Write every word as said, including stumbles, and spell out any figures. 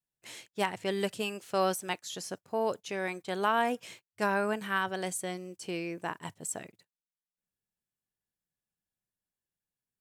Yeah, if you're looking for some extra support during July, go and have a listen to that episode.